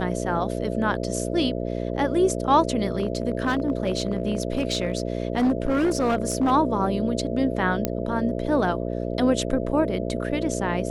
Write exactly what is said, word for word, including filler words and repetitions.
myself, if not to sleep, at least alternately to the contemplation of these pictures and the perusal of a small volume which had been found upon the pillow, and which purported to criticize